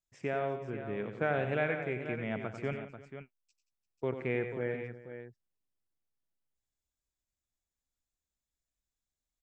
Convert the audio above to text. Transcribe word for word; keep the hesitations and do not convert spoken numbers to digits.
Demasiado, desde, o sea, es el área que, que me apasiona, porque pues